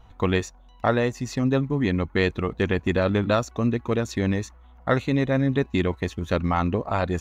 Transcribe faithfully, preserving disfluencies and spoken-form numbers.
miércoles a la decisión del gobierno Petro de retirarle las condecoraciones al general en retiro Jesús Armando Arias